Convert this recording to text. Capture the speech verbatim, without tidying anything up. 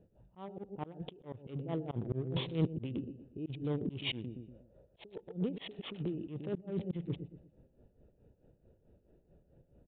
hierarchy of Egala worsen the age-long issue. So on this should be a February